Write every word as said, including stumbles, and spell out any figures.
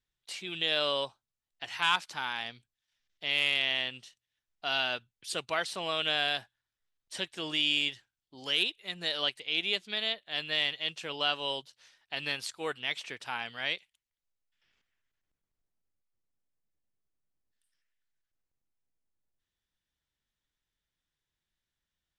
two nil at halftime, and uh, so Barcelona took the lead late in the like the eightieth minute, and then Inter leveled, and then scored an extra time, right?